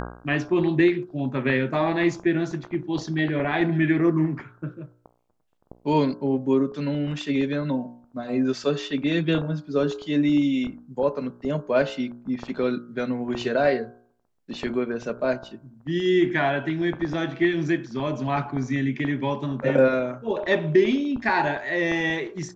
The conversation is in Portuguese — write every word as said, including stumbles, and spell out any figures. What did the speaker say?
Mas, pô, não dei conta, velho. Eu tava na esperança de que fosse melhorar e não melhorou nunca. Pô, o Boruto não, não cheguei vendo, não. Mas eu só cheguei a ver alguns episódios que ele volta no tempo, acho, e, e fica vendo o Jiraiya. Você chegou a ver essa parte? Vi, cara. Tem um episódio, que uns episódios, um arcozinho ali que ele volta no tempo. É... Pô, é bem, cara, é...